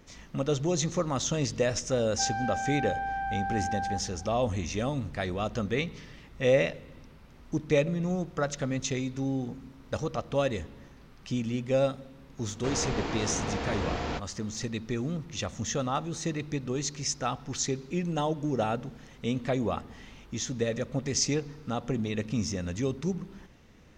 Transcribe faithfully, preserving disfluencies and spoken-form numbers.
Uma das boas informações desta segunda-feira em Presidente Venceslau, região, Kaiowá também, é o término praticamente aí do, da rotatória que liga os dois C D Ps de Kaiowá. Nós temos o C D P um, que já funcionava, e o C D P dois, que está por ser inaugurado em Kaiowá. Isso deve acontecer na primeira quinzena de outubro.